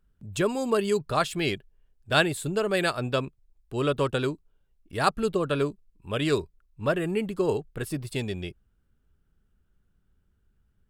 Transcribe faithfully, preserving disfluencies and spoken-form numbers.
జమ్మూ మరియు కాశ్మీర్ దాని సుందరమైన అందం, పూల తోటలు, యాప్లు తోటలు మరియు మరెన్నింటికో ప్రసిద్ధి చెందింది.